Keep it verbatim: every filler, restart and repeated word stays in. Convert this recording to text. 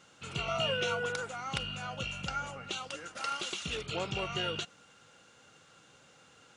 One more bill.